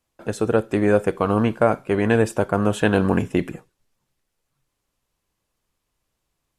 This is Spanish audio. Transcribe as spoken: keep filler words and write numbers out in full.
es otra actividad económica que viene destacándose en el municipio.